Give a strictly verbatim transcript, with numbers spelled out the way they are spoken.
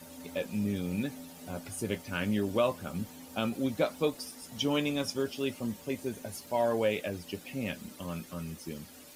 at noon uh, Pacific time. You're welcome. Um, we've got folks joining us virtually from places as far away as Japan on, on Zoom.